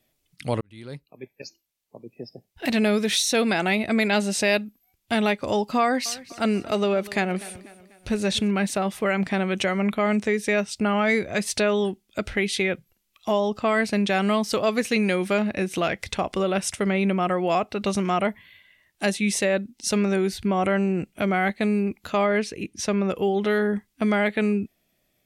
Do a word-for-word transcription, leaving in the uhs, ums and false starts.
What about you, Lee? I'll be pissed. I'll be pissed. I don't know. There's so many. I mean, as I said, I like all cars, and although I've kind of positioned myself where I'm kind of a German car enthusiast now, I still appreciate all cars in general. So obviously Nova is like top of the list for me no matter what. It doesn't matter. As you said, some of those modern American cars, some of the older American